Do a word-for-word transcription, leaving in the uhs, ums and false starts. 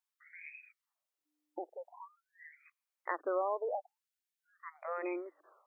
After all the efforts and burnings,